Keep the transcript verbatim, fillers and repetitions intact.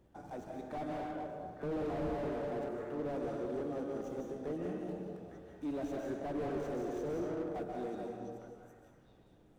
A explicar toda la obra de la cobertura del gobierno del presidente Peña y la secretaria de Salud al pleno.